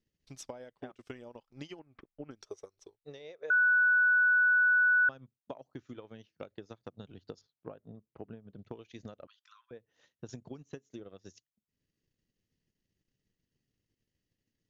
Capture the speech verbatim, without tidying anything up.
Ein Zweierquote ja. finde ich auch noch nie un uninteressant so. Nee, äh, mein Bauchgefühl, auch wenn ich gerade gesagt habe, natürlich, dass Brighton ein Problem mit dem Tore schießen hat, aber ich glaube, das sind grundsätzlich, oder was ist